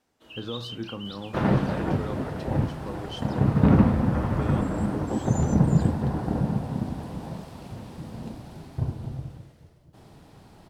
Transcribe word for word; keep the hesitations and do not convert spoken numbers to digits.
has also become known for the editorial cartoons published beyond the coast.